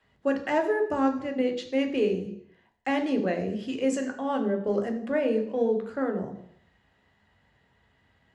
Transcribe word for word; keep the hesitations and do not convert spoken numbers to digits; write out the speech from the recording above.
Whatever Bogdanich may be, anyway, he is an honorable and brave old colonel.